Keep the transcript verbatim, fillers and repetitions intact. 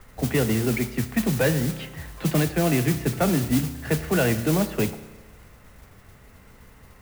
Accomplir des objectifs plutôt basiques, tout en nettoyant les rues de cette fameuse ville, Redfall arrive demain sur les